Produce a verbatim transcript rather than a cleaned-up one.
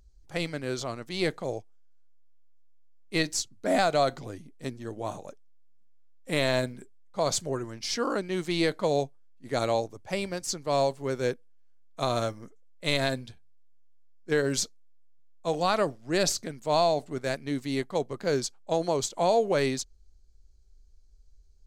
payment is on a vehicle, it's bad ugly in your wallet. And costs more to insure a new vehicle. You got all the payments involved with it. Um, and there's a lot of risk involved with that new vehicle because almost always